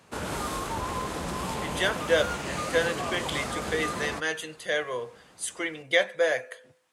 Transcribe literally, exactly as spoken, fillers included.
He jumped up and turned quickly to face the imagined terror, screaming Get back!